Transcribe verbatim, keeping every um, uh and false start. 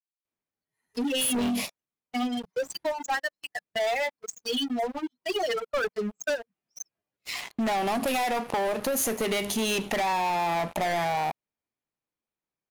E é, esse Gonzaga fica perto, assim, onde tem aeroporto em Santos? Não, não tem aeroporto, você teria que ir para